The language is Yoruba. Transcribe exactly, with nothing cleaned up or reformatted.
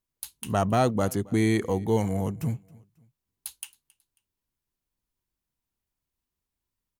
Bàbá àgbà ti pé ọgọ́rùn-ún ọdún.